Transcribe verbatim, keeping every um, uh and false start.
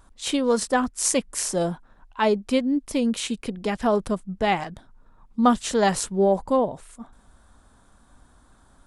She was that sick, sir, I didn't think she could get out of bed, much less walk off.